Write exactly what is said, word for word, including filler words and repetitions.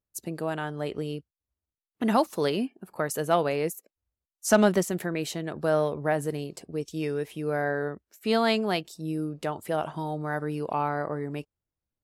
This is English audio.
that's been going on lately. And hopefully, of course, as always, some of this information will resonate with you if you are feeling like you don't feel at home wherever you are, or you're making